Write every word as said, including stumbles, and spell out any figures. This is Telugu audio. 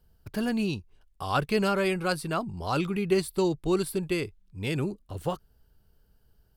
కథలని ఆర్ కె నారాయణ్ రాసిన మాల్గుడి డేస్తో పోలుస్తుంటే నేను అవాక్.